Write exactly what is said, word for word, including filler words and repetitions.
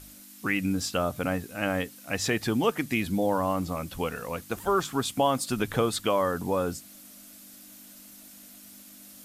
reading this stuff, and I, and I I say to him, look at these morons on Twitter. Like, the first response to the Coast Guard was,